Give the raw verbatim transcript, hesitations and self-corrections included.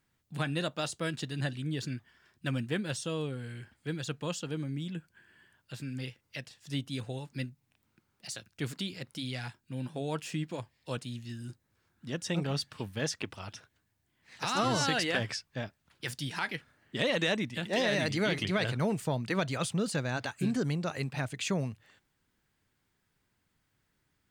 hvor han netop bare spørger til den her linje, sådan, nå, men hvem er så, øh, hvem er så Boss, og hvem er Mile? Og sådan med, at fordi de er hårde, men altså, det er jo fordi, at de er nogle hårde typer, og de er hvide. Jeg tænker okay. også på vaskebræt. Altså, ah, ja. ja. Ja, fordi hakke. Ja, ja, det er de. de. Ja, ja, ja, ja, de var, virkelig, de var i kanonform. Det var de også nødt til at være. Der er mm. intet mindre end perfektion.